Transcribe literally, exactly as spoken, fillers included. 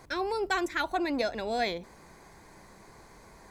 เอามึงตอนเช้าคนมันเยอะนะเว้ย